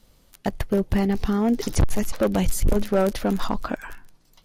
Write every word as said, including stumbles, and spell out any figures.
At twelve pence a pound, it is accessible by sealed road from Hawker.